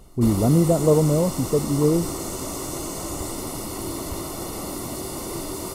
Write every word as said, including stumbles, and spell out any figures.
Will you lend me that little mill you said you would?